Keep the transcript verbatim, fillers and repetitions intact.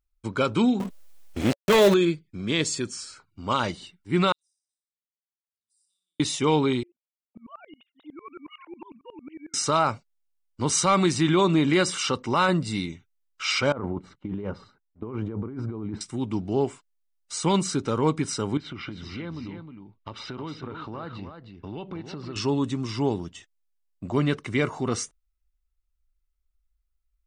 В году веселый месяц май, вина веселый леса, но самый зеленый лес в Шотландии — Шервудский лес. Дождь обрызгал листву дубов, солнце торопится высушить землю, а в сырой прохладе лопается за желудем желудь, гонят кверху растения.